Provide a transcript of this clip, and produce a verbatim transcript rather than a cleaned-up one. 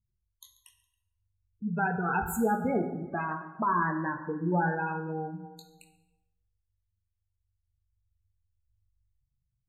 Ìbàdàn àti Abẹ́òkúta pààlà pẹ̀lú ara wọn.